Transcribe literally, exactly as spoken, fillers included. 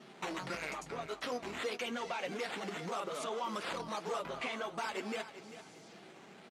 My brother Tupi said can't nobody mess with his brother, so I'ma show my brother can't nobody mess with